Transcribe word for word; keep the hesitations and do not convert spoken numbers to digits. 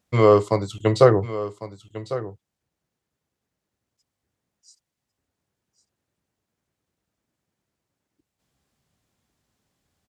Euh, Enfin, des trucs comme ça, quoi. Euh, Enfin, des trucs comme ça, quoi.